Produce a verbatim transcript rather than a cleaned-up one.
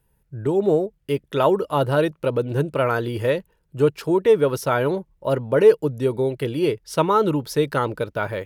डोमो एक क्लाउड आधारित प्रबंधन प्रणाली है जो छोटे व्यवसायों और बड़े उद्योगों के लिए समान रूप से काम करता है।